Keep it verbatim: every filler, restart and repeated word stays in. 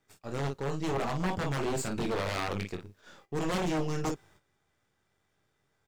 அதாவது குழந்தையோட அம்மா அப்பா மேலேயே சந்தேகம் வர ஆரம்பிக்கிறது. ஒரு நாள் இவங்க